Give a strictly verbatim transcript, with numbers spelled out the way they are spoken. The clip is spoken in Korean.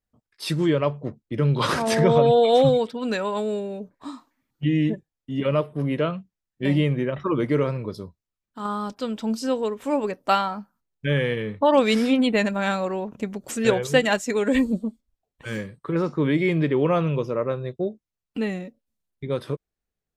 지구연합국 이런 거 같은 거 하는 오, 오, 좋네요. 오. 이, 이 연합국이랑 네. 외계인들이랑 서로 외교를 하는 거죠. 아, 좀 정치적으로 풀어보겠다. 네, 서로 윈윈이 되는 방향으로. 이렇게 뭐 굳이 네, 없애냐, 지구를. 네. 그래서 그 외계인들이 원하는 것을 알아내고, 네. 그러니까 저,